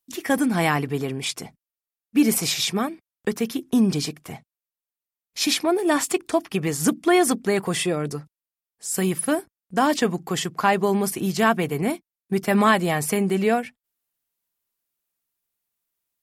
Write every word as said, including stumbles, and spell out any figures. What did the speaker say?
İki kadın hayali belirmişti. Birisi şişman, öteki incecikti. Şişmanı lastik top gibi zıplaya zıplaya koşuyordu. Zayıfı, daha çabuk koşup kaybolması icap edeni mütemadiyen sendeliyor